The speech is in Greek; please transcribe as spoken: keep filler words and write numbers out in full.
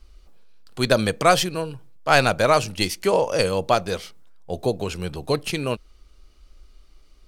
που ήταν με πράσινο, πάει να περάσουν και οι δυο, ε, ο πάτερ ο κόκκος με το κόκκινο.